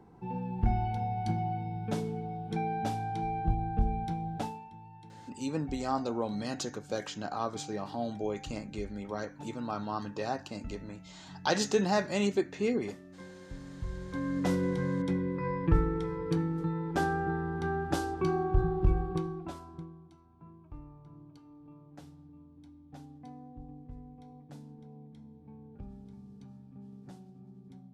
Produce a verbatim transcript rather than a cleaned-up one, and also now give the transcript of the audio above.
Even beyond the romantic affection that obviously a homeboy can't give me, right? Even my mom and dad can't give me. I just didn't have any of it, period.